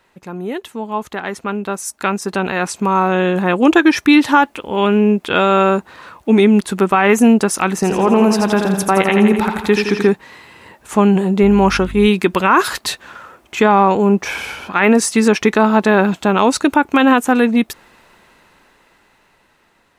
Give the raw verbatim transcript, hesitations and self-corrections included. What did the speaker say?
reklamiert, worauf der Eismann das Ganze dann erstmal heruntergespielt hat und äh, um ihm zu beweisen, dass alles in Ordnung ist, hat er dann zwei eingepackte Stücke von den Mancherie gebracht. Tja, und eines dieser Stücke hat er dann ausgepackt, mein Herz allerliebst.